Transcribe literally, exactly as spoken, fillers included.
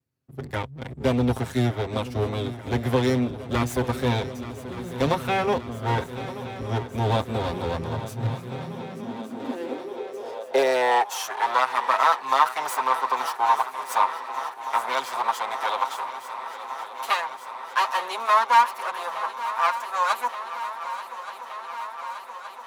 וגם העידן הנוכחי ומה שהוא אומר לגברים לעשות אחרת. גם החיילות, זה נורא נורא נורא נורא משמח. שאלה הבאה, מה הכי משמח אותנו שקורה בקבוצה? אז נראה לי שזה מה שאני אתן עליו עכשיו. כן, אני מאוד אהבתי, אני אהבתי ואוהבת